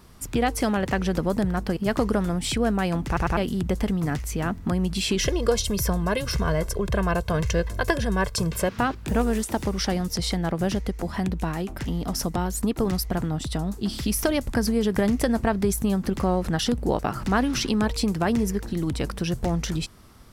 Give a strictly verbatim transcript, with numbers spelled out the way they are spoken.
Inspiracją, ale także dowodem na to, jak ogromną siłę mają pasja i determinacja. Moimi dzisiejszymi gośćmi są Mariusz Malec, ultramaratończyk, a także Marcin Cepa, rowerzysta poruszający się na rowerze typu handbike i osoba z niepełnosprawnością. Ich historia pokazuje, że granice naprawdę istnieją tylko w naszych głowach. Mariusz i Marcin, dwaj niezwykli ludzie, którzy połączyli się